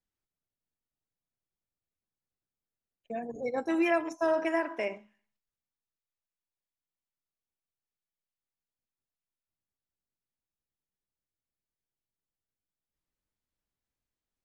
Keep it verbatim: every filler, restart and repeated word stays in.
¿Que no te hubiera gustado quedarte?